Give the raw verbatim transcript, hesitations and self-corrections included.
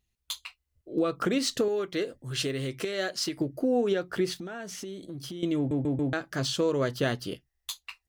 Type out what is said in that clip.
Wakristo wote husherehekea sikukuu ya Krismasi nchini Uganda kasoro wachache.